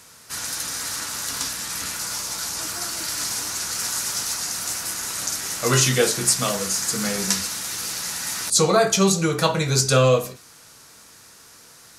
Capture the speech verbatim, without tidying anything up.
I wish you guys could smell this, it's amazing. So what I've chosen to accompany this dove